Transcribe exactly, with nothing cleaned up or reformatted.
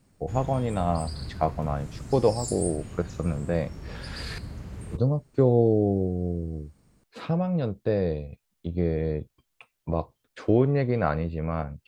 뭐 학원이나 같이 가거나 아니면 축구도 하고 그랬었는데 고등학교 삼 학년 때 이게 막 좋은 얘기는 아니지만